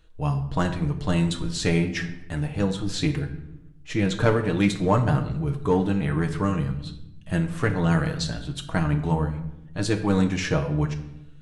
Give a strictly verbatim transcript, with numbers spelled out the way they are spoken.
While planting the plains with sage and the hills with cedar, she has covered at least one mountain with golden erythroniums and fritillarias as its crowning glory, as if willing to show which